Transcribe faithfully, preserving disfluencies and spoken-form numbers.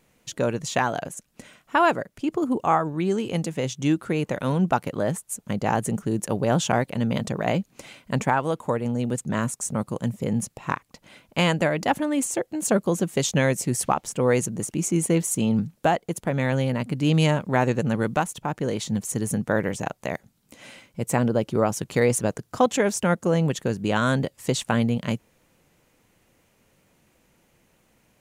go to the shallows. However, people who are really into fish do create their own bucket lists. My dad's includes a whale shark and a manta ray, and travel accordingly with mask, snorkel, and fins packed. And there are definitely certain circles of fish nerds who swap stories of the species they've seen, but it's primarily in academia rather than the robust population of citizen birders out there. It sounded like you were also curious about the culture of snorkeling, which goes beyond fish finding. I